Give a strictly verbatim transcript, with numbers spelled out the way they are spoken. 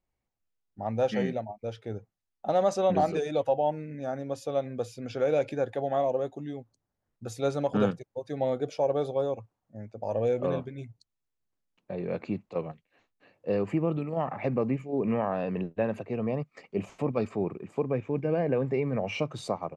ما عندهاش إمم. عيلة، ما عندهاش كده. أنا مثلًا عندي بالضبط. عيلة طبعًا، يعني مثلًا بس مش العيلة أكيد هيركبوا معايا العربية كل يوم، بس لازم آخُد إمم. احتياطي وما أجيبش عربية صغيرة، يعني تبقى عربية بين آه. البنين. أيوه أكيد طبعًا. آآ وفي برضه نوع أحب أضيفه، نوع من اللي أنا فاكرهم يعني الfour by four الfour by four ده بقى لو أنت إيه، من عشاق الصحرا.